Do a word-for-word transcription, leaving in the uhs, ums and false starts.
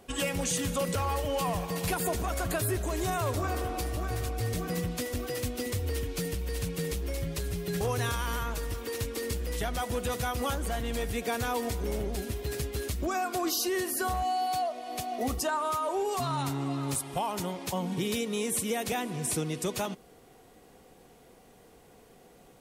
Je mushizo taua kafa paka kazi kwenyewe. Ona chamba kutoka Mwanza nimefika na huku. We mushizo utawaua Spano on. Hii ni hisia gani so nitoka